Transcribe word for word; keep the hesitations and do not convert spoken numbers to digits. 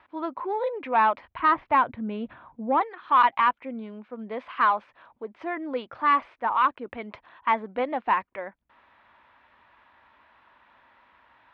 Will the cooling draught passed out to me one hot afternoon from this house would certainly class the occupant as a benefactor.